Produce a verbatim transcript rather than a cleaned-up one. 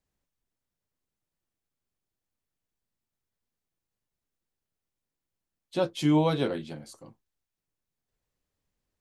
じゃあ中央アジアがいいじゃないですか。